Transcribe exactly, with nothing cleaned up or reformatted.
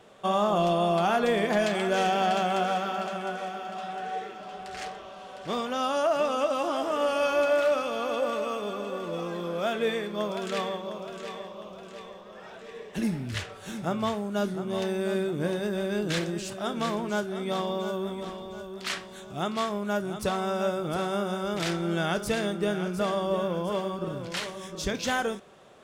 امان از عشق، امان از یار، امان از طلعت دلدار، شکر